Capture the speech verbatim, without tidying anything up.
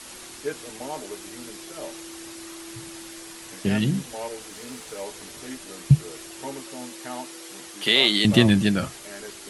It's a model of the human cell. And model of the human cell complete with the chromosome count. Ok, entiendo, entiendo.